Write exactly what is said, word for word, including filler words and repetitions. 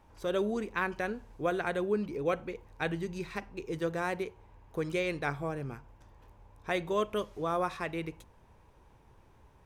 so aɗa wuuri an tan walla aɗa wondi e woɗɓe aɗa jogui haqqe e jogade ko jeyinɗa hoorema hay goto wawa haɗede